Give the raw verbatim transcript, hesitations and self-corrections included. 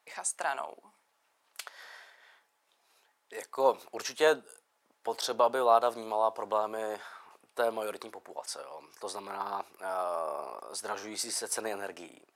stranou? Jako určitě potřeba, aby vláda vnímala problémy té majoritní populace. Jo. To znamená uh, zdražující se ceny energií.